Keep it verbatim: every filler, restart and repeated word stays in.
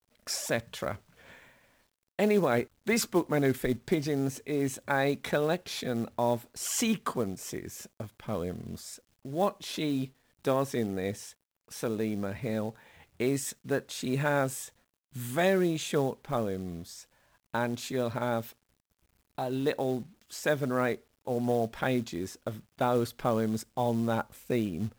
et cetera. Anyway, this book, Men Who Feed Pigeons, is a collection of sequences of poems. What she does in this, Salima Hill, is that she has very short poems, and she'll have a little seven or eight or more pages of those poems on that theme.